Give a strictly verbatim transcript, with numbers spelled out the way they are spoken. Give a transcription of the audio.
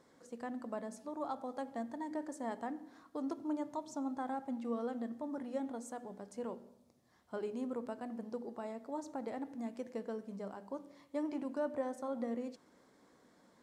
kepada seluruh apotek dan tenaga kesehatan untuk menyetop sementara penjualan dan pemberian resep obat sirup. Hal ini merupakan bentuk upaya kewaspadaan penyakit gagal ginjal akut yang diduga berasal dari